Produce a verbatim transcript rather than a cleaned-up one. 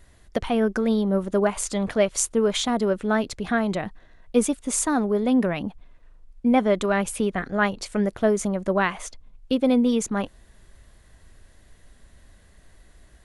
The pale gleam over the western cliffs threw a shadow of light behind her, as if the sun were lingering. Never do I see that light from the closing of the west, even in these my